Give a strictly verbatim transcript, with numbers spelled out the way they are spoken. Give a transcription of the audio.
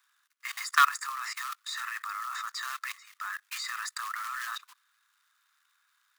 En esta restauración se reparó la fachada principal y se restauraron las